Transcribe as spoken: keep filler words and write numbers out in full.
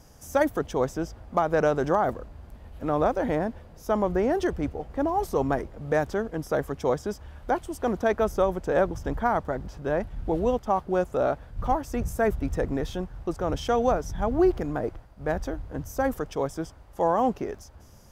safer choices by that other driver. And on the other hand, some of the injured people can also make better and safer choices. That's what's going to take us over to Eggleston Chiropractic today, where we'll talk with a car seat safety technician who's going to show us how we can make better and safer choices for our own kids.